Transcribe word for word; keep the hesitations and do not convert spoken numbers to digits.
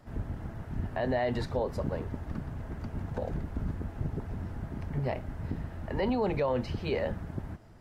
and then just call it something full. Okay, and then you want to go into here